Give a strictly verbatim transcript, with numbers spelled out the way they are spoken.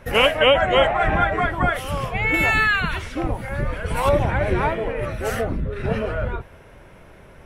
Good, good, good. Right, right, right, right, right. Yeah. Come on. Come on. One more. One more.